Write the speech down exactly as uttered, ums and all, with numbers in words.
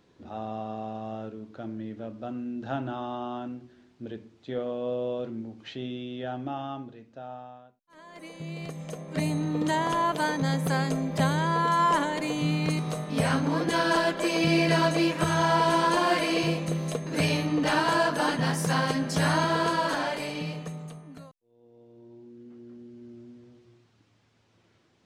Bharukamiva bandhanan mrityurmukshiyamamritat. Vrindavana sanchari Yamuna tira vihari Vrindavana sanchari.